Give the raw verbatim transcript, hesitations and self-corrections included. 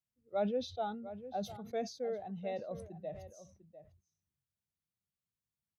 Rajasthan as professor and head of the D E F Ts.